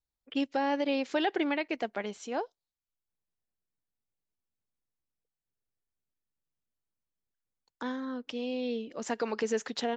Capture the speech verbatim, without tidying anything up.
Qué padre. ¿Fue la primera que te apareció? Ah, ok. O sea, como que se escucharon